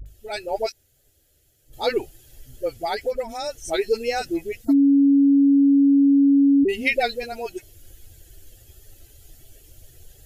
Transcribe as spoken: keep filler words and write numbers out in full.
প্ৰায় ন বজাত আৰু বাইকত অহা চাৰিজনীয়া দুৰ্বৃত্ত পেহীৰ ডালবে নামৰ